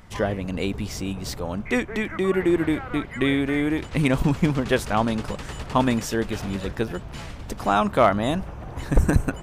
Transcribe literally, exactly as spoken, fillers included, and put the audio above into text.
driving an A P C, just going doot doot doot doot doot doot doot doot doot. You know, we were just humming humming circus music because we're it's a clown car, man.